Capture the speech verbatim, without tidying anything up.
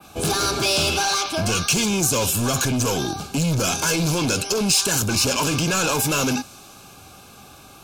The Kings of Rock'n'Roll. Über hundert unsterbliche Originalaufnahmen